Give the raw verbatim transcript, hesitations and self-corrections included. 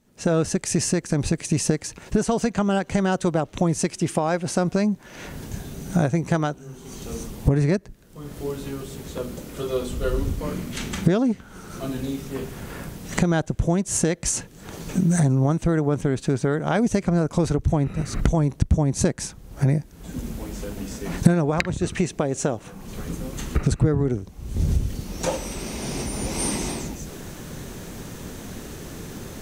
So sixty-six, I'm sixty-six. This whole thing coming out, came out to about zero point six five or something. I think come out, what did you get? zero point four zero six seven for the square root part. Really? Underneath it. Come out to zero point six, and one third of one third is two third. I would say come out closer to point, point, point six. zero point seven six. No, no, how much is this piece by itself? The square root of it.